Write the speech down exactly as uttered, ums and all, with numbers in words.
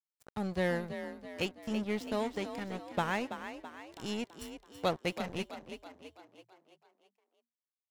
under eighteen years old, they cannot buy, eat, well, they can eat